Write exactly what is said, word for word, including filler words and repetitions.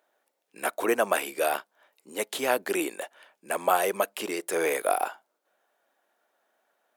na kũrĩ na mahiga, nyeki ya green na maĩ makirĩte wega.